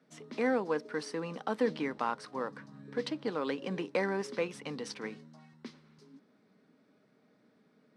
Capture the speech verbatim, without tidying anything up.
Aero was pursuing other gearbox work, particularly in the aerospace industry.